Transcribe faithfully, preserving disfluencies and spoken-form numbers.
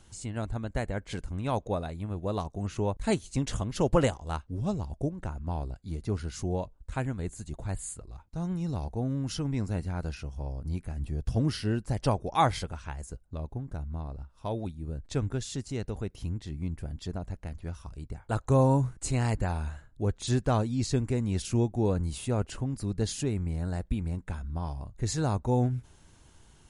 信让他们带点止疼药过来，因为我老公说他已经承受不了了。我老公感冒了，也就是说他认为自己快死了。当你老公生病在家的时候，你感觉同时在照顾二十个孩子。老公感冒了，毫无疑问整个世界都会停止运转，直到他感觉好一点。老公，亲爱的，我知道医生跟你说过你需要充足的睡眠来避免感冒，可是老公，